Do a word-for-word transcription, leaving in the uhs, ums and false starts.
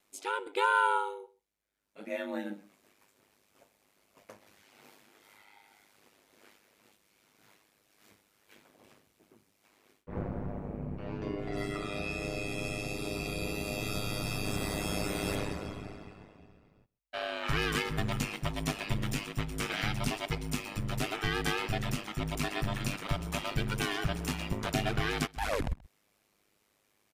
It's time to go. Okay, I'm leaving.